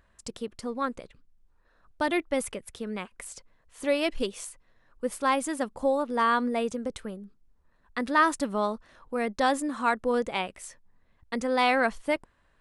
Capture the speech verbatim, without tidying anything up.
to keep till wanted. Buttered biscuits came next, three apiece, with slices of cold lamb laid in between. And last of all were a dozen hard-boiled eggs, and a layer of thick